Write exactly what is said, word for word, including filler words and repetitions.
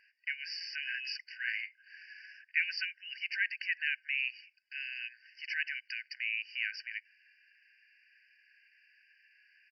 It was uh, so great. It was so cool. He tried to kidnap me. Um, he tried to abduct me. He asked me to...